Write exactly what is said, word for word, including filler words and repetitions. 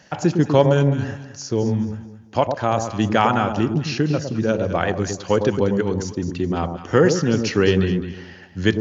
Herzlich willkommen zum Podcast Veganer Athleten. Schön, dass du wieder dabei bist. Heute wollen wir uns dem Thema Personal Training widmen.